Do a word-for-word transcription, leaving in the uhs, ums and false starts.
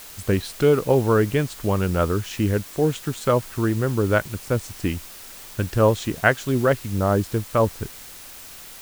As they stood over against one another, she had forced herself to remember that necessity, until she actually recognized and felt it.